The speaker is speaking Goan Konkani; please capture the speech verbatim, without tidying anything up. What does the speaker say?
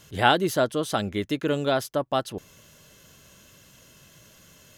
ह्या दिसाचो सांकेतीक रंग आसता पाचवो.